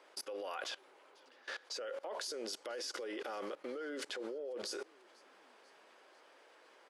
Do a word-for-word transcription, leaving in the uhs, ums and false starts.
the light. So auxins basically um, move towards